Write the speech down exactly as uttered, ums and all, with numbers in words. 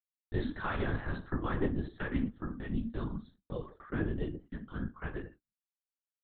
This Kaya has provided the setting for many films, both credited and uncredited.